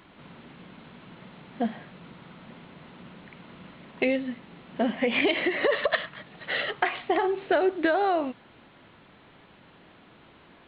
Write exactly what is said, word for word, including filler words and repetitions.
I sound so dumb.